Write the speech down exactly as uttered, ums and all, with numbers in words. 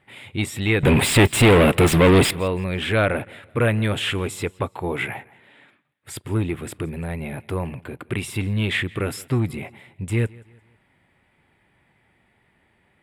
И следом все тело отозвалось волной жара, пронесшегося по коже. Всплыли воспоминания о том, как при сильнейшей простуде дед